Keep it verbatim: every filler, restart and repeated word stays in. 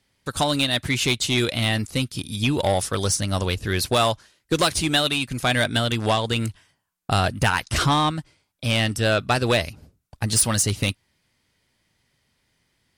for calling in. I appreciate you, and thank you all for listening all the way through as well. Good luck to you, Melody. You can find her at melody wilding dot com. Uh, and uh, by the way, I just want to say thank you.